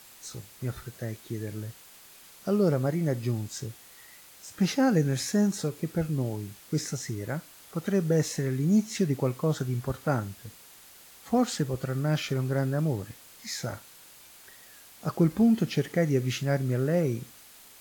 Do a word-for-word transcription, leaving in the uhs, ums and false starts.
mi affrettai a chiederle. Allora Marina aggiunse: speciale nel senso che per noi questa sera potrebbe essere l'inizio di qualcosa di importante. Forse potrà nascere un grande amore, chissà. A quel punto cercai di avvicinarmi a lei